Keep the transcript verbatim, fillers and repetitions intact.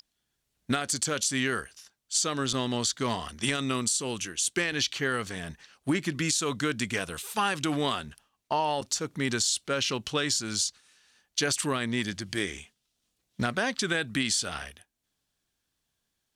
Not to touch the earth. Summer's almost gone. The Unknown Soldier, Spanish Caravan, We Could Be So Good Together, Five to One, all took me to special places just where I needed to be. Now back to that B-side.